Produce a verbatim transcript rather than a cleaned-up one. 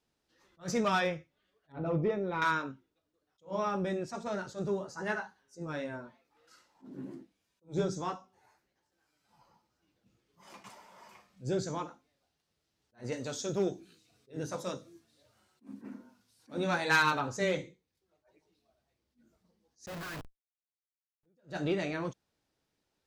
Vâng, xin mời đầu tiên là chỗ bên Sóc Sơn ạ, Xuân Thu ạ, xã Nhất ạ. Xin mời uh, Dương Sport. Dương Sport ạ, đại diện cho Xuân Thu đến từ Sóc Sơn. Vâng, như vậy là bảng C C hai. Chậm tí để anh em